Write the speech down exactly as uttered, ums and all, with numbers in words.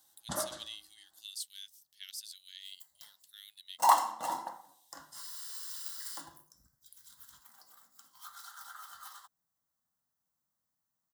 when somebody who you're close with passes away, you're prone to make